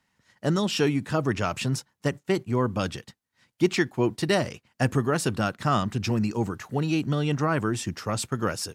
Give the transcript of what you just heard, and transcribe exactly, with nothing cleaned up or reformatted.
And they'll show you coverage options that fit your budget. Get your quote today at Progressive dot com to join the over twenty-eight million drivers who trust Progressive.